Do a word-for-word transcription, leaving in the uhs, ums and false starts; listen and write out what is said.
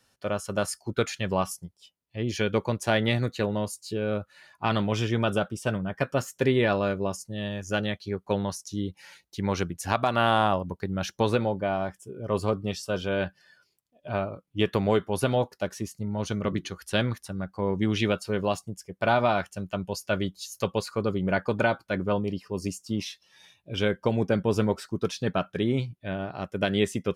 ktorá sa dá skutočne vlastniť. Hej, že dokonca aj nehnuteľnosť, áno, môžeš ju mať zapísanú na katastri, ale vlastne za nejakých okolností ti môže byť zhabaná, alebo keď máš pozemok a rozhodneš sa, že je to môj pozemok, tak si s ním môžem robiť, čo chcem. Chcem ako využívať svoje vlastnícke práva a chcem tam postaviť stoposchodový mrakodrap, tak veľmi rýchlo zistíš, že komu ten pozemok skutočne patrí a teda nie si to